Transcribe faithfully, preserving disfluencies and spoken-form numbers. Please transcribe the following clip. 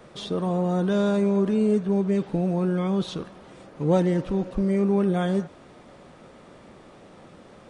ولا يريد بكم العسر ولتكملوا العدة